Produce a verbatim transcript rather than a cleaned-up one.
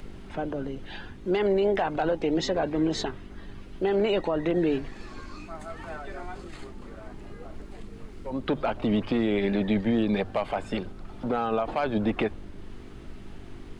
Fadole. Même Ninga Balote, Monsieur Gadomusan. Même ni école de Mbé. Comme toute activité, le début n'est pas facile. Dans la phase de déquête,